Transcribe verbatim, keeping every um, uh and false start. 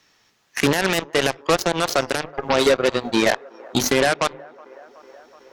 Finalmente las cosas no saldrán como ella pretendía, y será con